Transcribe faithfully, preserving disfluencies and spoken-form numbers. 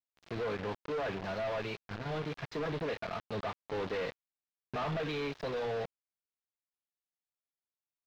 すごいろくわり、ななわり、ななわり、はちわりぐらいかなの学校で、まああんまりその、